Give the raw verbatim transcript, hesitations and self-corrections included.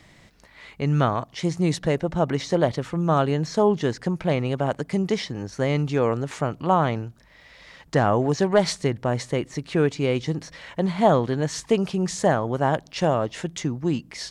In March, his newspaper published a letter from Malian soldiers complaining about the conditions they endure on the front line. Dao was arrested by state security agents and held in a stinking cell without charge for two weeks.